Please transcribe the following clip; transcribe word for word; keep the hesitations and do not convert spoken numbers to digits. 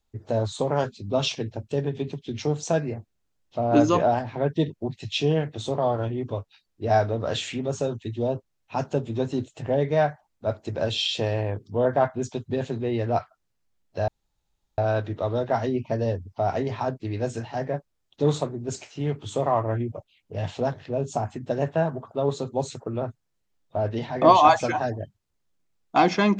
انت سرعه النشر، انت بتعمل فيديو بتنشره في ثانيه، بالظبط. فبيبقى الحاجات دي وبتتشير بسرعه رهيبه. يعني ما بقاش فيه مثلا فيديوهات، حتى الفيديوهات اللي بتتراجع ما بتبقاش آه، مراجعه بنسبه مية في المية، لا، بيبقى مراجع اي كلام. فاي حد بينزل حاجه بتوصل للناس كتير بسرعه رهيبه. يعني خلال خلال ساعتين ثلاثه ممكن توصل مصر كلها، فدي حاجه مش اه احسن عشان حاجه. عشان